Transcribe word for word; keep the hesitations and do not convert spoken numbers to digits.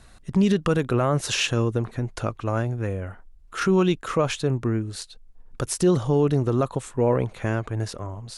It needed but a glance to show them Kentuck lying there, cruelly crushed and bruised, but still holding the luck of Roaring Camp in his arms.